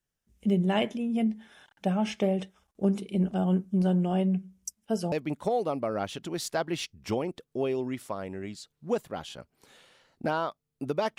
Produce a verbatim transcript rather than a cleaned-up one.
in den Leitlinien darstellt und in euren, unseren neuen Versorgungen. They've been called on by Russia to establish joint oil refineries with Russia. Now, the backdrop